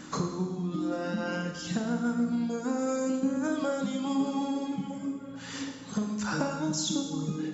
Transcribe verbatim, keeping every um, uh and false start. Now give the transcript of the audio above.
Kulakkan menemanimu, mempasuh